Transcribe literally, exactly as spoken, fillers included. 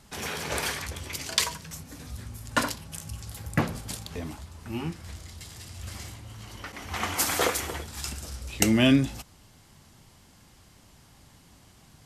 Tema. Mm? Cumin.